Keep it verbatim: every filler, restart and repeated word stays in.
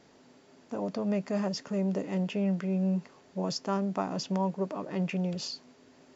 The automaker has claimed the engine building was done by a small group of engineers